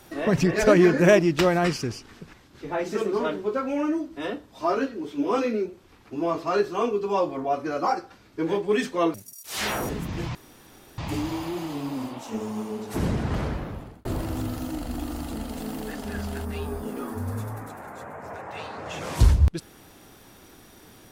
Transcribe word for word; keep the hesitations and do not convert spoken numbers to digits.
When you tell your dad you join ISIS. ISIS पता कौन है नू? खारिज मुसलमान ही नहीं, उन्होंने सारे इस्लाम को तबाह बर्बाद किया ना, इनको पुलिस कॉल.